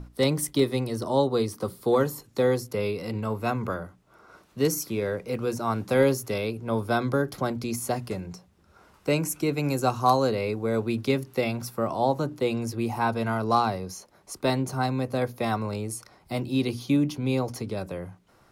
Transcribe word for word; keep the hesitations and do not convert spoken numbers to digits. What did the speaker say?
Thanksgiving is always the fourth Thursday in November. This year, it was on Thursday, November twenty-second. Thanksgiving is a holiday where we give thanks for all the things we have in our lives, spend time with our families, and eat a huge meal together.